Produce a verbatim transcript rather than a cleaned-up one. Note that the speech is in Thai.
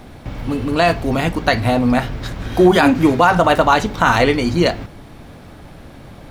มึงมึงแรกกูไม่ให้กูแต่งแทนมึงไหมกูอยากอยู่บ้านสบายๆชิบหายเลยเนี่ยไอ้เหี้ย